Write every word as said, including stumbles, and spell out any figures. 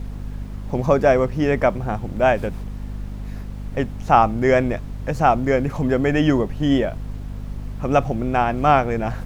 ผมเข้าใจว่าพี่จะกลับมาหาผมได้แต่ไอ้สามเดือนเนี่ยไอ้สามเดือนที่ผมจะไม่ได้อยู่กับพี่อ่ะสำหรับผมมันนานมากเลยนะ